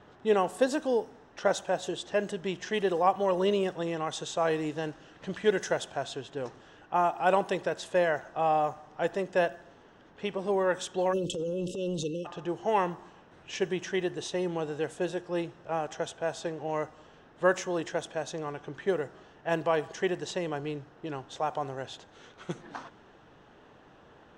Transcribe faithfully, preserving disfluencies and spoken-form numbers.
You know, physical trespassers tend to be treated a lot more leniently in our society than computer trespassers do. Uh, I don't think that's fair. Uh, I think that people who are exploring to learn things and not to do harm should be treated the same whether they're physically uh, trespassing or virtually trespassing on a computer. And by treated the same, I mean, you know, slap on the wrist.